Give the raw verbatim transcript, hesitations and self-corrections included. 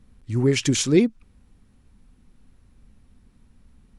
You wish to sleep?